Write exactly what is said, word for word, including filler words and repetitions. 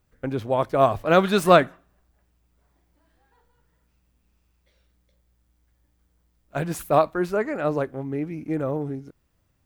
and just walked off. And I was just like, I just thought for a second, I was like, well, maybe, you know, he's